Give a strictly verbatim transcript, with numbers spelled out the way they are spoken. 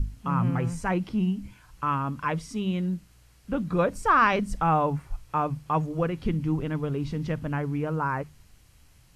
um, mm-hmm. my psyche. Um, I've seen the good sides of, of, of what it can do in a relationship. And I realized